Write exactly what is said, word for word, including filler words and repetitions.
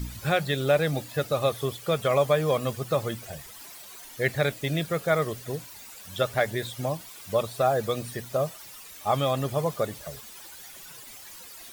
ଖୋର୍ଦ୍ଧା ଜିଲ୍ଲାରେ ମୁଖ୍ୟତଃ ଶୁଷ୍କ ଜଳବାୟୁ ଅନୁଭୂତ ହୋଇଥାଏ। ଏଠାରେ ତିନି ପ୍ରକାର ଋତୁ ଯଥା ଗ୍ରୀଷ୍ମ, ବର୍ଷା ଏବଂ ଶୀତ ଆମେ ଅନୁଭବ କରିଥାଉ।